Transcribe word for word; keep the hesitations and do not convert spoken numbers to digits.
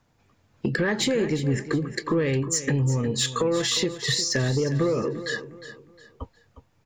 He graduated with good grades and won scholarship to study abroad.